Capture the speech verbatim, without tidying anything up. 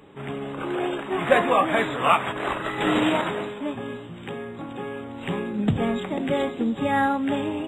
比赛就要开始了。短暂的心跳，每